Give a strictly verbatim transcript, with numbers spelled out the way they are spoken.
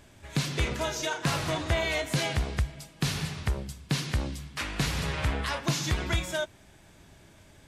Because you're out romancing, I wish you'd bring some.